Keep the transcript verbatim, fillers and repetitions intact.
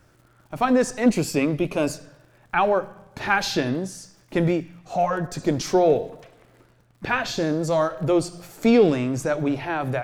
I find this interesting because our passions can be hard to control. Passions are those feelings that we have that